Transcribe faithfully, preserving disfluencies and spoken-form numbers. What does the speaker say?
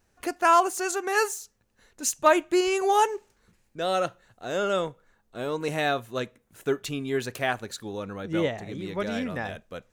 Catholicism is, despite being one? No, I don't know. I only have like thirteen years of Catholic school under my belt yeah, to give me a guide on know? that. But